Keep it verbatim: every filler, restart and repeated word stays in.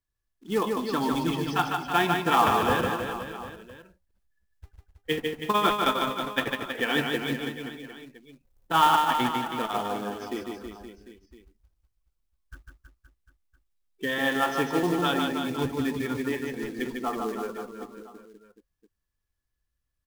Io siamo in Time Traveler e poi chiaramente Time Traveler, sì, sì, sì, sì, sì. Che è la seconda di tutte le certezze.